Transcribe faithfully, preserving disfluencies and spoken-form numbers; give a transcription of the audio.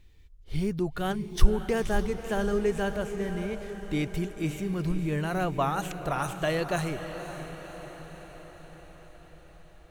हे दुकान छोट्या जागेत चालवले जात असल्याने तेथील एसीमधून येणारा वास त्रासदायक आहे.